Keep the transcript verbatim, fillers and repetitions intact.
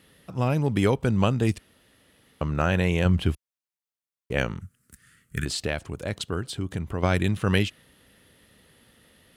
The line will be open Monday from nine A M to four P M It is staffed with experts who can provide information